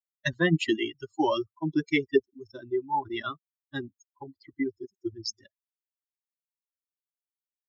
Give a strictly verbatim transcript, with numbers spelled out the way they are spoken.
Eventually, the fall complicated with a pneumonia and contributed to his death.